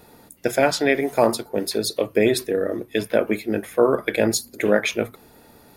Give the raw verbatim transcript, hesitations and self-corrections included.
The fascinating consequences of Bayes' theorem is that we can infer against the direction of current.